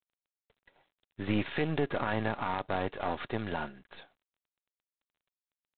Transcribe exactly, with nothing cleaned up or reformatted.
Sie findet eine Arbeit auf dem Land.